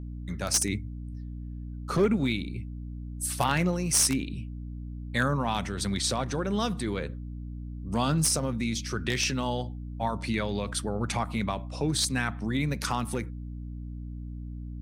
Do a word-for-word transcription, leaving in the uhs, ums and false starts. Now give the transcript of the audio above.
Dusty, could we finally see Aaron Rodgers, and we saw Jordan Love do it, run some of these traditional R P O looks where we're talking about post-snap, reading the conflict